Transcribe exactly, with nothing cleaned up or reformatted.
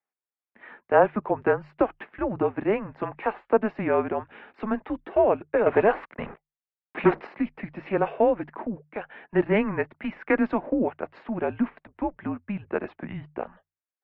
Därför kom det en störtflod av regn som kastade sig över dem som en total överraskning. Plötsligt tycktes hela havet koka när regnet piskade så hårt att stora luftbubblor bildades på ytan.